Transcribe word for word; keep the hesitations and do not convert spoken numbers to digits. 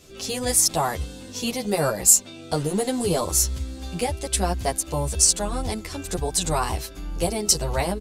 keyless start, heated mirrors, aluminum wheels. Get the truck that's both strong and comfortable to drive. Get into the Ram